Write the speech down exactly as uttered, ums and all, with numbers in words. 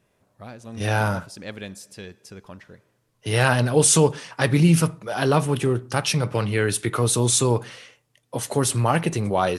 right? As long as yeah. you offer some evidence to, to the contrary. Yeah, and also I believe, I love what you're touching upon here, is because also, of course, marketing wise,